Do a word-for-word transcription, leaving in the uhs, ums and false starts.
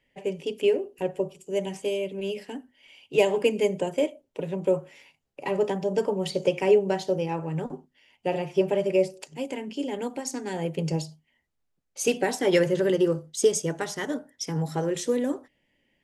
Al principio, al poquito de nacer mi hija, y algo que intento hacer, por ejemplo, algo tan tonto como se te cae un vaso de agua, ¿no? La reacción parece que es, ay, tranquila, no pasa nada, y piensas, sí pasa. Yo a veces lo que le digo, sí, sí ha pasado, se ha mojado el suelo,